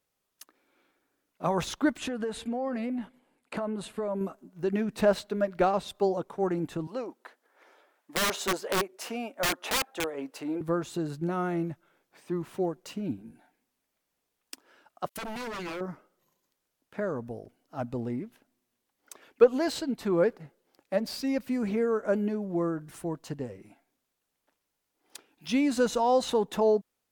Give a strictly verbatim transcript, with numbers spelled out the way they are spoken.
Our scripture this morning comes from the New Testament Gospel according to Luke, verses eighteen, or chapter eighteen, verses nine through fourteen. A familiar parable, I believe. But listen to it and see if you hear a new word for today. Jesus also told